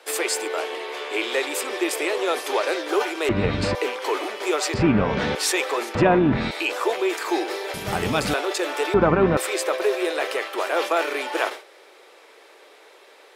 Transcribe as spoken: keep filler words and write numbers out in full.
Festival. En la edición de este año actuarán Lori Meyers, El Columpio Asesino, Second Jan y Who Made Who. Además, la noche anterior habrá una fiesta previa en la que actuará Barry Brown.